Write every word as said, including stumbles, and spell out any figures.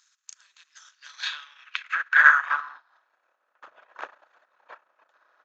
I did not know how to prepare her.